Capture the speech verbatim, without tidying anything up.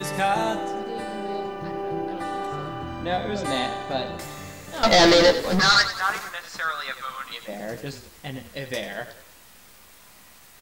This card. No, it was Matt, but... Oh, yeah, I mean, it, not, not even necessarily a bone Evair, just an Evair.